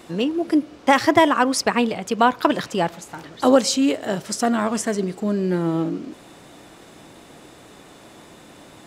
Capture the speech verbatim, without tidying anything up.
ممكن تاخذها العروس بعين الاعتبار قبل اختيار فستان العروس؟ أول شيء فستان العروس لازم يكون